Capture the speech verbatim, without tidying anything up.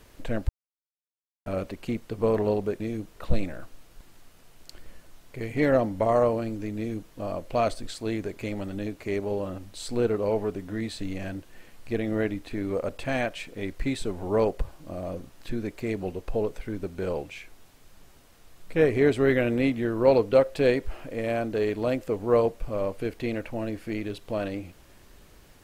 temperature uh, to keep the boat a little bit new, cleaner. Okay, here I'm borrowing the new uh, plastic sleeve that came on the new cable and slid it over the greasy end, getting ready to attach a piece of rope uh, to the cable to pull it through the bilge. Okay, here's where you're going to need your roll of duct tape and a length of rope. uh, fifteen or twenty feet is plenty.